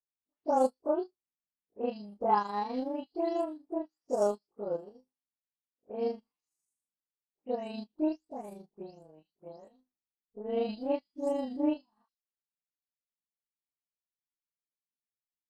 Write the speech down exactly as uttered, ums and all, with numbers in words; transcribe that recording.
circle with diameter of the circle is twenty centimeters. Radius will be